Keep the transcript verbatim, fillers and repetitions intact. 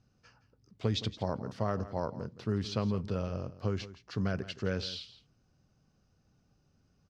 police department, fire department, through some of the post-traumatic stress